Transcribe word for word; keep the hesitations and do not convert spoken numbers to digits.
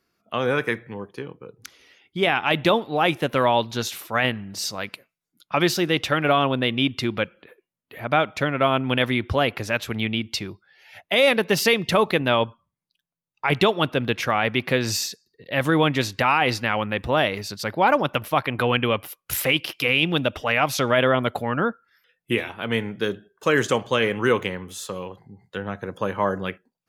Oh, the other guy can work too, but yeah, I don't like that they're all just friends. Like, obviously they turn it on when they need to, but how about turn it on whenever you play? Because that's when you need to. And at the same token, though, I don't want them to try because everyone just dies now when they play. So it's like, well, I don't want them fucking go into a f- fake game when the playoffs are right around the corner. Yeah, I mean, the players don't play in real games, so they're not going to play hard like